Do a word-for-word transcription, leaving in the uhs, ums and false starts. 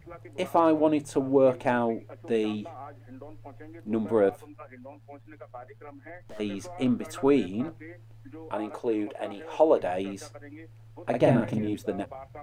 if I wanted to work out the number of days in between and include any holidays, again I can use the net